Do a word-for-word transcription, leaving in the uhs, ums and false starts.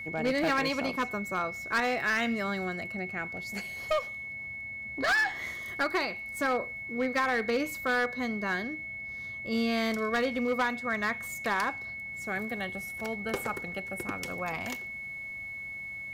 Anybody we didn't have anybody themselves. cut themselves. I, I'm the only one that can accomplish that. Okay, so we've got our base for our pin done. And we're ready to move on to our next step. So I'm going to just fold this up and get this out of the way.